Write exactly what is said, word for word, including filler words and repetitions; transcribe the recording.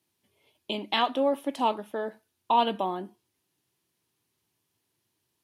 In Outdoor Photographer, Audubon.